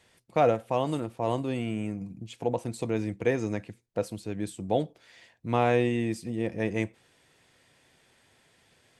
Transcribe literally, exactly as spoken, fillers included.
Cara, falando, falando em. A gente falou bastante sobre as empresas, né, que prestam um serviço bom, mas e é, é